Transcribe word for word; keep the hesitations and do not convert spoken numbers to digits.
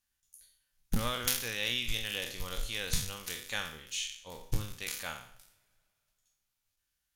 Probablemente de ahí viene la etimología de su nombre Cambridge o Punte Cam.